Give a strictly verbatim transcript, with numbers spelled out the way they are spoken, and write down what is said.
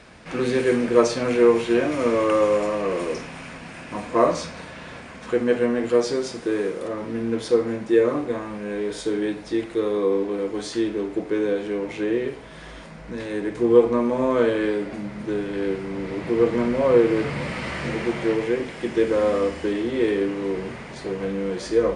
Plusieurs immigrations géorgiennes euh, en France. La première immigration c'était en mille neuf cent vingt et un quand les soviétiques ont euh, réussi à occuper la Géorgie. Et le gouvernement et, de, le gouvernement et le, le gouvernement géorgien qui quittaient le pays et sont venus ici en